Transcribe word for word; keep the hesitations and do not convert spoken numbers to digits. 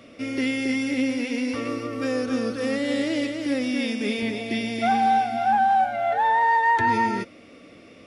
വെറുതെ കൈ നീട്ടി